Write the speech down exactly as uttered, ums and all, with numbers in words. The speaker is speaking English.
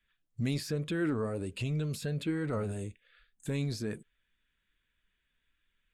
me-centered, or are they kingdom-centered? Are they things that